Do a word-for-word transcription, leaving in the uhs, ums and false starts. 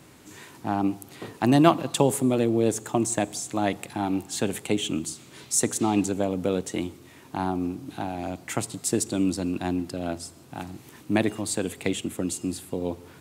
Um, and they're not at all familiar with concepts like um, certifications, six nines availability, um, uh, trusted systems, and, and uh, uh, medical certification, for instance, for